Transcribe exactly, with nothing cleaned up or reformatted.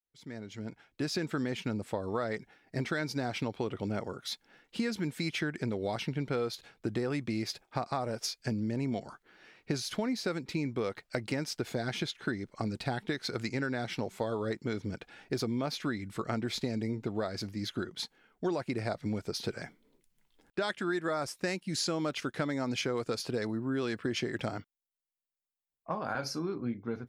management, disinformation on the far right, and transnational political networks. He has been featured in The Washington Post, The Daily Beast, Haaretz, and many more. His twenty seventeen book, Against the Fascist Creep on the Tactics of the International Far-Right Movement, is a must-read for understanding the rise of these groups. We're lucky to have him with us today. Doctor Reed Ross, thank you so much for coming on the show with us today. We really appreciate your time. Oh, absolutely, Griffith.